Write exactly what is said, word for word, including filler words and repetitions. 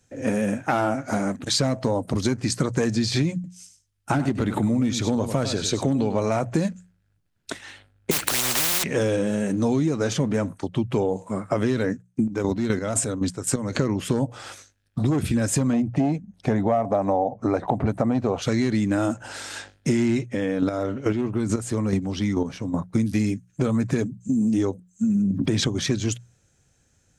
eh, ha, ha pensato a progetti strategici anche per i comuni di seconda fascia, secondo vallate, e quindi eh, noi adesso abbiamo potuto avere, devo dire grazie all'amministrazione Caruso, due finanziamenti che riguardano il completamento della Sagherina e eh, la riorganizzazione di Mosigo, insomma, quindi veramente io mh, penso che sia giusto